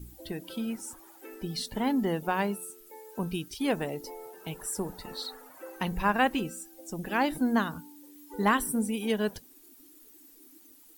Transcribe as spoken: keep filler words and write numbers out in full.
Türkis, die Strände weiß und die Tierwelt exotisch. Ein Paradies zum Greifen nah. Lassen Sie Ihre